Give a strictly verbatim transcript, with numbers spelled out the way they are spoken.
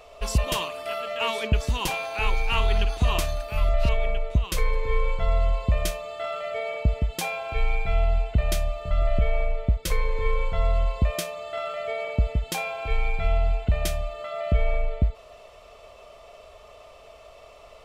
A spark, out in the park, out, out in the park, out, out in the park.